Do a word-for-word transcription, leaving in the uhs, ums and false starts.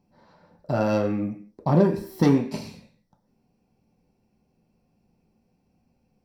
Um, I don't think